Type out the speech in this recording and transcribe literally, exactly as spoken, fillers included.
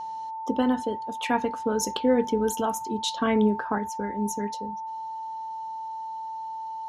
The benefit of traffic flow security was lost each time new cards were inserted.